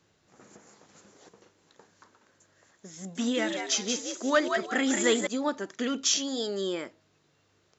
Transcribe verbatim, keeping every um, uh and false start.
сбер через сколько произойдет отключение